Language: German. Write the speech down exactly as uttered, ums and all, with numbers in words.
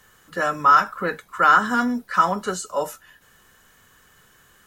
Der Margaret Graham, Countess of